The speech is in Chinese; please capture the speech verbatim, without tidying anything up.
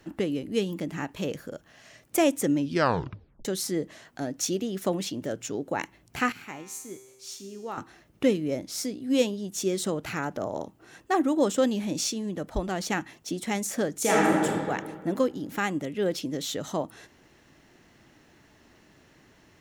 队员愿意跟他配合，再怎么样就是呃极力风行的主管，他还是希望队员是愿意接受他的哦。那如果说你很幸运的碰到像吉川彻这样的主管，能够引发你的热情的时候，